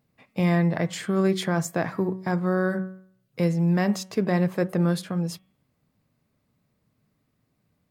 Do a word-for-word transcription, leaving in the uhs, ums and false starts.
And I truly trust that whoever is meant to benefit the most from this